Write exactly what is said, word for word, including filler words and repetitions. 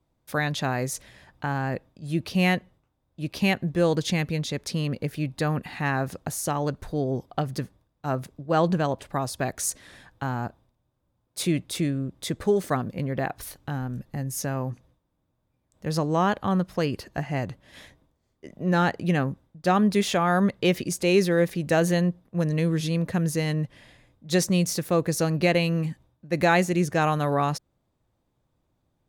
franchise, uh, you can't you can't build a championship team if you don't have a solid pool of de- of well-developed prospects uh, to to to pull from in your depth. Um, and so there's a lot on the plate ahead. Not, you know, Dom Ducharme, if he stays or if he doesn't, when the new regime comes in, just needs to focus on getting the guys that he's got on the roster